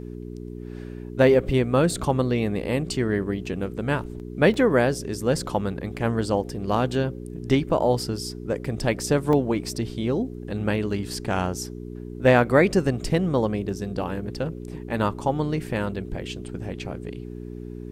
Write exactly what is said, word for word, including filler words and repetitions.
They appear most commonly in the anterior region of the mouth. Major R A S is less common and can result in larger, deeper ulcers that can take several weeks to heal and may leave scars. They are greater than ten millimeters in diameter and are commonly found in patients with H I V.